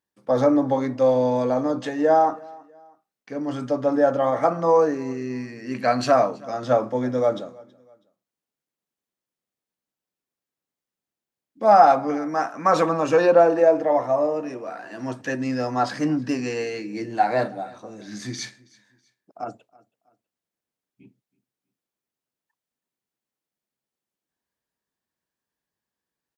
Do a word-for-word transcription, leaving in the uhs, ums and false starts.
pasando un poquito la noche ya, que hemos estado todo el día trabajando y, y cansado, cansado, un poquito cansado. Va, pues ma- más o menos hoy era el Día del Trabajador y bah, hemos tenido más gente que, que en la guerra, joder. Sí, sí. Hasta-